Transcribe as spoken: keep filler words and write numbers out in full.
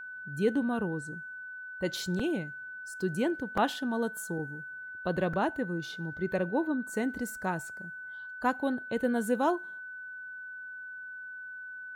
Деду Морозу. Точнее, студенту Паше Молодцову, подрабатывающему при торговом центре «Сказка». Как он это называл,